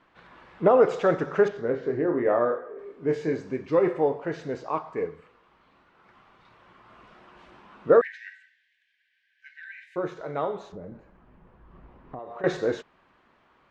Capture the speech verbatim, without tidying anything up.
Now let's turn to Christmas. So here we are. This is the joyful Christmas octave. Very joyful. The very first announcement of Christmas